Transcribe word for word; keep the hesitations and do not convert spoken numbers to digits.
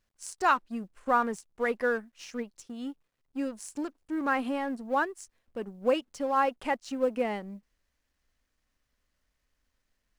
"Stop, you promise-breaker!" shrieked he. "You have slipped through my hands once, but wait till I catch you again!"